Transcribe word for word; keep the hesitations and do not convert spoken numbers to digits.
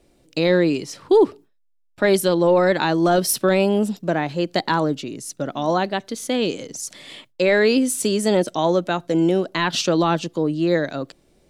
Aries, whew. Praise the Lord. I love springs, but I hate the allergies. But all I got to say is Aries season is all about the new astrological year, okay?